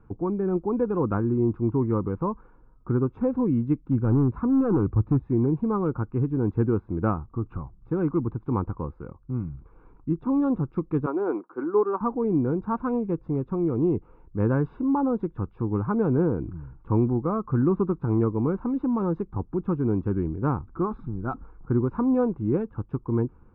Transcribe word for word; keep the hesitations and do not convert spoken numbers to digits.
꼰대는 꼰대대로 난리인 중소기업에서 그래도 최소 이직 기간인 삼 년을 버틸 수 있는 희망을 갖게 해주는 제도였습니다. 그렇죠. 제가 이걸 못해서 좀 안타까웠어요. 음. 이 청년저축계좌는 근로를 하고 있는 차상위 계층의 청년이 매달 십만 원씩 저축을 하면은 음. 정부가 근로소득 장려금을 삼십만 원씩 덧붙여주는 제도입니다. 그렇습니다. 그리고 삼 년 뒤에 저축금의